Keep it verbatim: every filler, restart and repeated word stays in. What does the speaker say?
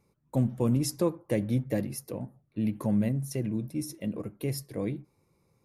Komponisto kaj gitaristo, li komence ludis en orkestroj.